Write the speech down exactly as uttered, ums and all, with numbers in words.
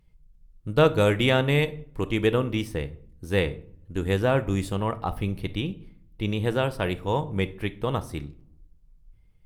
The গাৰ্ডিয়ানে প্ৰতিবেদন দিছে যে দুহেজাৰ দুই চনৰ আফিং খেতি তিনি হাজাৰ চাৰিশ মেট্ৰিক টন আছিল।